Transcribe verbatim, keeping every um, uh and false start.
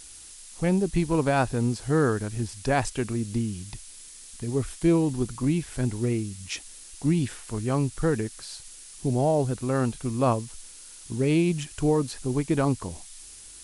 When the people of Athens heard of his dastardly deed, they were filled with grief and rage, grief for young Perdix, whom all had learned to love, rage towards the wicked uncle.